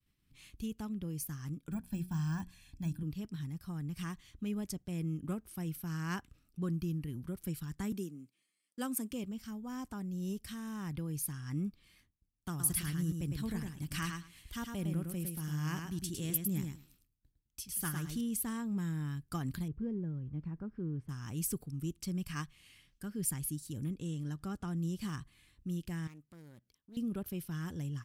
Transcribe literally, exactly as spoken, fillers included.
ที่ต้องโดยสารรถไฟฟ้าในกรุงเทพมหานครนะคะไม่ว่าจะเป็นรถไฟฟ้าบนดินหรือรถไฟฟ้าใต้ดินลองสังเกตไหมคะว่าตอนนี้ค่าโดยสารต่อสถานีเป็นเท่าไหร่นะคะถ้าเป็นรถไฟฟ้า บี ที เอส เนี่ยสายที่สร้างมาก่อนใครเพื่อนเลยนะคะก็คือสายสุขุมวิทใช่ไหมคะก็คือสายสีเขียวนั่นเองแล้วก็ตอนนี้ค่ะมีการเปิดวิ่งรถไฟฟ้าหล